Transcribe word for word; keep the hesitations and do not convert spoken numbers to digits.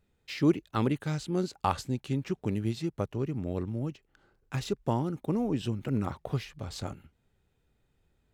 شُرۍ امریکہس منٛز آسنہٕ کِنۍ چھ کنہ وز بطور مول موج اسہ پان کُنُے زوٚن تہٕ ناخۄش باسان۔